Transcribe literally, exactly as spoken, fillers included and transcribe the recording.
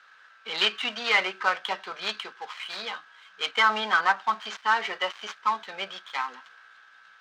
Elle étudie à l'école catholique pour filles et termine un apprentissage d'assistante médicale.